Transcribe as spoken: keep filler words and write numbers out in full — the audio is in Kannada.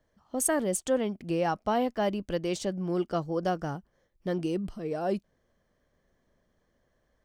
ಹೊಸ ರೆಸ್ಟೋರೆಂಟ್‌ಗೆ ಅಪಾಯಕಾರಿ ಪ್ರದೇಶದ್ ಮೂಲ್ಕ ಹೋದಾಗ ನಂಗೆ ಭಯ ಆಯ್ತು.